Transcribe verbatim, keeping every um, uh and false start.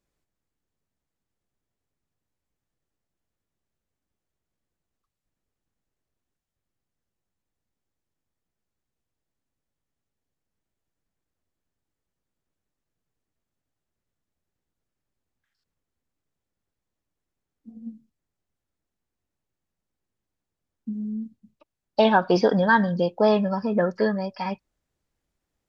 Ừ. Em hoặc ví dụ nếu mà mình về quê mình có thể đầu tư mấy cái